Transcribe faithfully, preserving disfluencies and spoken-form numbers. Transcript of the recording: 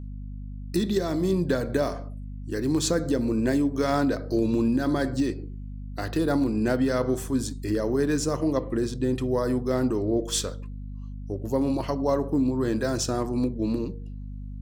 Idi Amin Dada yali musajja munnayuganda omunnamagye ate era munnabyabufuzi eyaweerezaako nga pulezidenti wa Uganda owookusatu okuva mu mwaka gwa lukumi mu lwenda nsanvu mu gumu